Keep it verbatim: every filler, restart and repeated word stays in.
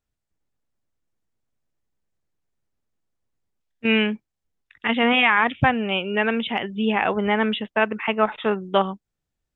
امم. عشان هي عارفة ان ان انا مش هأذيها او ان انا مش هستخدم حاجة وحشة ضدها.